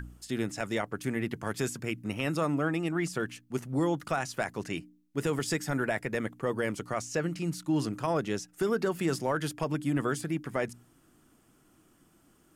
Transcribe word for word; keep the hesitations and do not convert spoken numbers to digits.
Students have the opportunity to participate in hands-on learning and research with world-class faculty. With over six hundred academic programs across seventeen schools and colleges, Philadelphia's largest public university provides